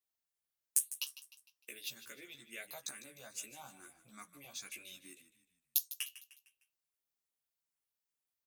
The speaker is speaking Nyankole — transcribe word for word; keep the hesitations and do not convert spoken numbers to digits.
Ebicweka bibiri bya kata n'ebya kinaana ni makumi ashatu n'ibiri.